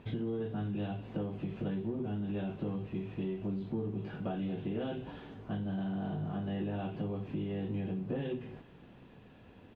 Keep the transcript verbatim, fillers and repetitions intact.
شروعت عن لعب توا في فرايبورغ، عندنا لاعب توا في في فولسبورغ وتحب عليه الريال، عندنا عندنا لاعب توا في نيورنبرغ.